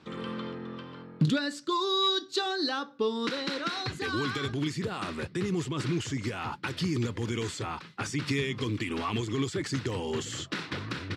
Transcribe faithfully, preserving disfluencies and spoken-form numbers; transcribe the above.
Yo escucho La Poderosa. De vuelta de publicidad. Tenemos más música aquí en La Poderosa. Así que continuamos con los éxitos.